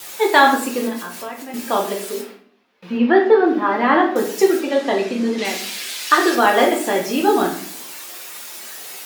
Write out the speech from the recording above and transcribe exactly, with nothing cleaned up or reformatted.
താമസിക്കുന്ന അപ്പാർട്ട്മെന്റ് കോംപ്ലക്സിൽ ദിവസവും ധാരാളം കൊച്ചുകുട്ടികൾ കളിക്കുന്നതിനാൽ അത് വളരെ സജീവമാണ്.